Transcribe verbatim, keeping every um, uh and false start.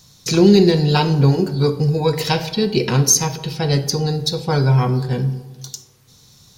misslungenen Landung wirken hohe Kräfte, die ernsthafte Verletzungen zur Folge haben können.